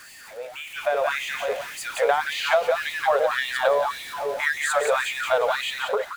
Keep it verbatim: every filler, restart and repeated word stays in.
Ventilation. Do not shove it before there is no air circulation ventilation.